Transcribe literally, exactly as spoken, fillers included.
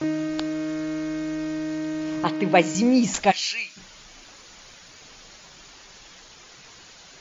А ты возьми и скажи.